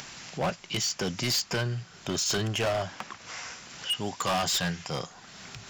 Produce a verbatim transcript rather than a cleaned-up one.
What is the distance to Senja Soka Centre?